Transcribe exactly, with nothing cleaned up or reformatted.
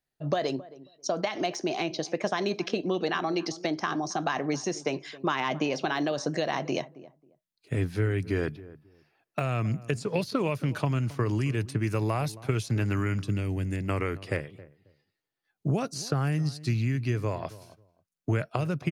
budding. So that makes me anxious because I need to keep moving. I don't need to spend time on somebody resisting my ideas when I know it's a good idea. Okay, very good. Um, it's also often common for a leader to be the last person in the room to know when they're not okay. What signs do you give off where other